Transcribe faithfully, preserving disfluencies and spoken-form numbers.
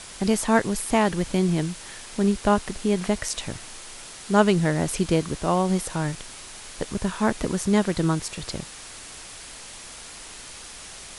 and his heart was sad within him when he thought that he had vexed her, loving her as he did with all his heart, but with a heart that was never demonstrative.